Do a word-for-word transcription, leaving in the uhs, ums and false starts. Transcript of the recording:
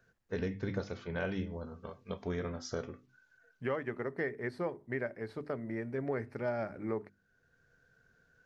eléctricas al final y bueno, no, no pudieron hacerlo. Yo, yo creo que eso, mira, eso también demuestra lo